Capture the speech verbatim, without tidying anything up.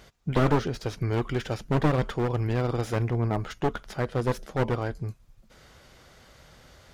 Dadurch ist es möglich, dass Moderatoren mehrere Sendungen am Stück zeitversetzt vorbereiten.